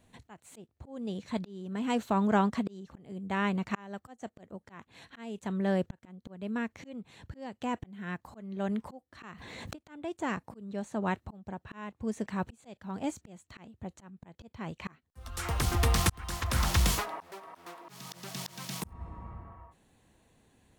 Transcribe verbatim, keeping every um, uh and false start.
ตัดสิทธิผู้หนีคดีไม่ให้ฟ้องร้องคดีคนอื่นได้นะคะแล้วก็จะเปิดโอกาสให้จำเลยประกันตัวได้มากขึ้นเพื่อแก้ปัญหาคนล้นคุกค่ะติดตามได้จากคุณยศวัฒน์ พงษ์ประภาสผู้สื่อข่าวพิเศษของ เอส บี เอส ไทยประจำประเทศไทยค่ะ